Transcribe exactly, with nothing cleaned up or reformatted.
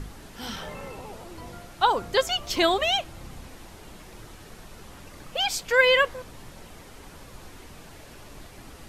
Oh, does he kill me? He straight up...